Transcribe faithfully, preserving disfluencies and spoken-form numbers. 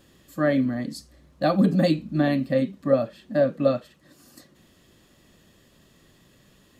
frame rates. That would make Mancake brush, uh, blush.